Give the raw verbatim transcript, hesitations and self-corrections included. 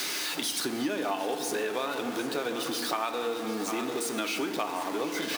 Ich trainiere ja auch selber im Winter, wenn ich nicht gerade einen Sehnenriss in der Schulter habe.